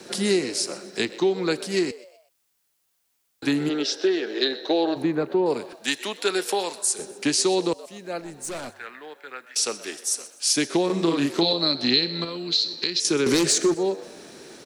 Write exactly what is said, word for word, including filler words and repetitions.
Chiesa e con la Chiesa, dei ministeri e il coordinatore di tutte le forze che sono finalizzate all'opera di salvezza. Secondo l'icona di Emmaus, essere vescovo